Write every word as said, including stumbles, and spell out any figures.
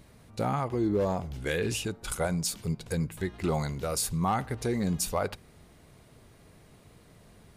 darüber, welche Trends und Entwicklungen das Marketing in zweitausend